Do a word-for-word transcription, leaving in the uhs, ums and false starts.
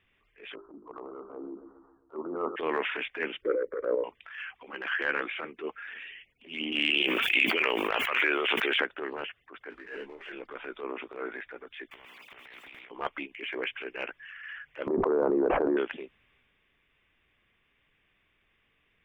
eso, por lo menos han reunido todos los festers para, para homenajear al santo. Y, y bueno, aparte de dos o tres actos más, pues terminaremos en la Plaza de Toros otra vez esta noche con, con el video mapping que se va a estrenar también por el aniversario del cine.